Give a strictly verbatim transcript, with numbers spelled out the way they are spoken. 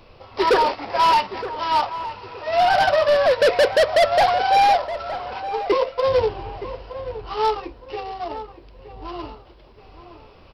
Oh, God, oh. Oh, my God.